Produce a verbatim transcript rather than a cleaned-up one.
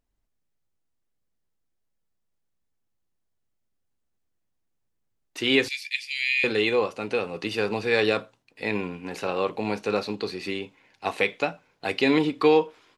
Sí, eso, es- eso he leído bastante las noticias. No sé allá en El Salvador cómo está el asunto, si sí afecta. Aquí en México.